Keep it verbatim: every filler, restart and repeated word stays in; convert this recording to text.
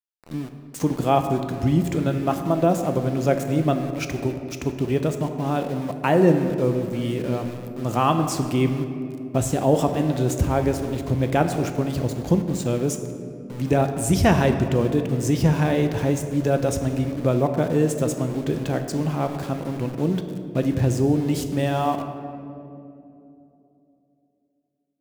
ein Fotograf wird gebrieft und dann macht man das, aber wenn du sagst, nee, man strukturiert das nochmal, um allen irgendwie ähm, einen Rahmen zu geben, was ja auch am Ende des Tages, und ich komme ja ganz ursprünglich aus dem Kundenservice, wieder Sicherheit bedeutet, und Sicherheit heißt wieder, dass man gegenüber locker ist, dass man gute Interaktion haben kann und und und, weil die Person nicht mehr